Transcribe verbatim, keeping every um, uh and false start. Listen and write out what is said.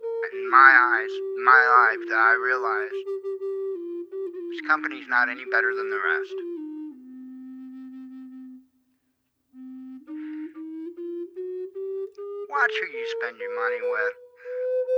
in my eyes, in my life, that I realized this company's not any better than the rest. Watch who you spend your money with.